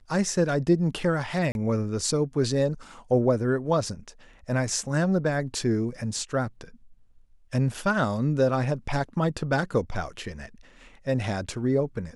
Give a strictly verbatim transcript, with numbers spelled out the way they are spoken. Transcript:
I said I didn't care a hang whether the soap was in or whether it wasn't, and I slammed the bag to and strapped it, and found that I had packed my tobacco pouch in it and had to reopen it.